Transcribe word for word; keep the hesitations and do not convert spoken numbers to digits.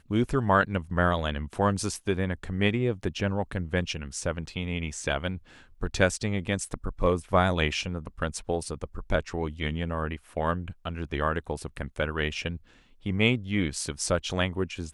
Luther Martin of Maryland informs us that in a committee of the General Convention of seventeen eighty-seven, protesting against the proposed violation of the principles of the perpetual union already formed under the Articles of Confederation, he made use of such language as